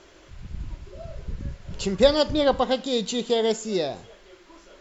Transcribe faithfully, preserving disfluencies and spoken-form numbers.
чемпионат мира по хоккею чехия россия